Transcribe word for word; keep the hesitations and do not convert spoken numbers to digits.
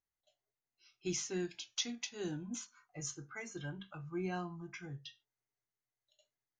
He served two terms as the president of Real Madrid.